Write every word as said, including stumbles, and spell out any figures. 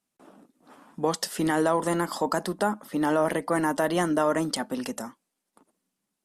Bost final-laurdenak jokatuta, finalaurrekoen atarian da orain txapelketa.